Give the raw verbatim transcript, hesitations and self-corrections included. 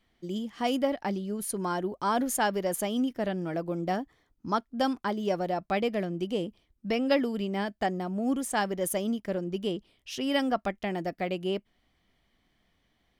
ಲಿ ಹೈದರ್ ಅಲಿಯು ಸುಮಾರು ಆರು ಸಾವಿರ ಸೈನಿಕರನ್ನೊಳಗೊಂಡ ಮಕ್ದಮ್ ಅಲಿಯವರ ಪಡೆಗಳೊಂದಿಗೆ ಬೆಂಗಳೂರಿನ ತನ್ನ ಮೂರು ಸಾವಿರ ಸೈನಿಕರೊಂದಿಗೆ ಶ್ರೀರಂಗಪಟ್ಟಣದ ಕಡೆಗೆ